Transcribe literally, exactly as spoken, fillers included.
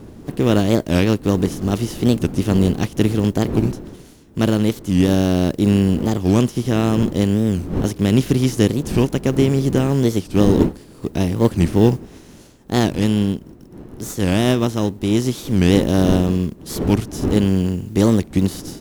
Wat eigenlijk wel best maf is, vind ik, dat die van die achtergrond daar komt. Maar dan heeft hij uh, in, naar Holland gegaan en, als ik mij niet vergis, de Rietveld Academie gedaan. Dat is echt wel ook uh, hoog niveau. Uh, en dus, uh, hij was al bezig met uh, sport en beeldende kunst